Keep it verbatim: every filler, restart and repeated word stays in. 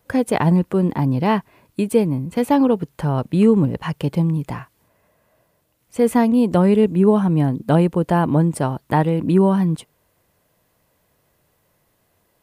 속하지 않을 뿐 아니라 이제는 세상으로부터 미움을 받게 됩니다. 세상이 너희를 미워하면 너희보다 먼저 나를 미워한 줄.